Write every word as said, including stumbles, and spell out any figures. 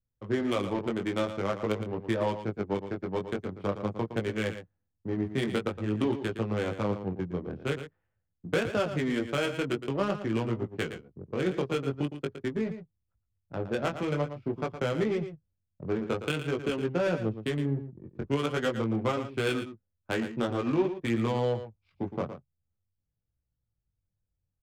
חייבים להלוות למדינה שרק הולכת מוציאה עוד כסף, עוד כסף, עוד כסף, שההכנסות כנראה ממיסים בטח ירדו, כי יש לנו האטה משמעותית במשק. בטח אם היא עושה את זה בצורה שהיא לא מבוקרת. ברגע שאתה עושה את זה חוץ תקציבי, אז זה אחלה למשהו שהוא חד פעמי, אבל אם תעשה את זה יותר מדי, אז משקיעים יסתכלו עליך גם במובן של ההתנהלות היא לא שקופה.